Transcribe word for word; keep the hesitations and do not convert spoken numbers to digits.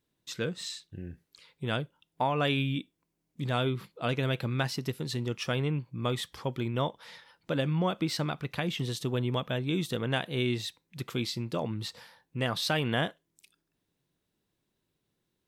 useless. Mm. You know, are they, you know, are they going to make a massive difference in your training? Most probably not. But there might be some applications as to when you might be able to use them, and that is decreasing D O M S. Now, saying that,